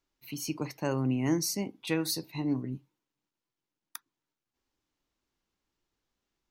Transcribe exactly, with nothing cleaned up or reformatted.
El físico estadounidense Joseph Henry.